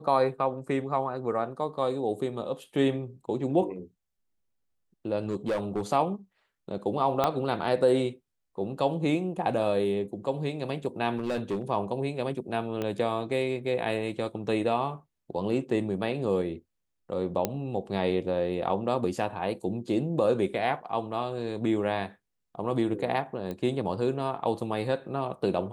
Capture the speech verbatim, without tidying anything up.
coi không phim không, anh vừa rồi anh có coi cái bộ phim mà Upstream của Trung Quốc, ừ. là ngược dòng cuộc sống, là cũng ông đó cũng làm i tê, cũng cống hiến cả đời, cũng cống hiến cả mấy chục năm lên trưởng phòng, cống hiến cả mấy chục năm là cho cái cái cho công ty đó, quản lý team mười mấy người, rồi bỗng một ngày rồi ông đó bị sa thải, cũng chính bởi vì cái app ông đó build ra, ông đó build được cái app là khiến cho mọi thứ nó automate hết, nó tự động